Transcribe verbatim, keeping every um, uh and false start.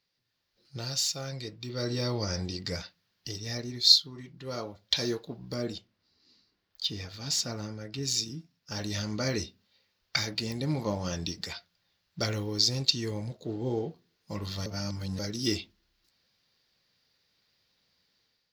n'asanga eddiba lya Wandiga eryali lisuuliddwa awo ttayo ku bbali. Kyeyava asala amagezi alyambale agende mu Bawandiga balowooze nti y'omu ku bo oluvannyuma balye.